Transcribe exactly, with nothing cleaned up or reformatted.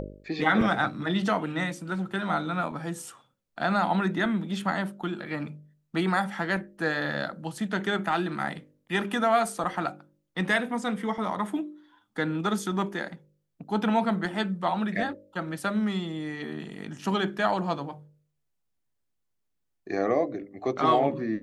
مفيش يا عم اختلاف. ماليش دعوه بالناس، انت لازم اتكلم على اللي انا بحسه. انا عمرو دياب ما بيجيش معايا في كل الاغاني، بيجي معايا في حاجات آه، بسيطه كده بتعلم معايا، غير كده بقى الصراحه لا. انت عارف مثلا في واحد اعرفه كان مدرس الرياضه بتاعي، من كتر ما هو كان بيحب عمرو دياب كان كان مسمي الشغل بتاعه الهضبه. يا راجل، من كتر اه ما هو والله. بي...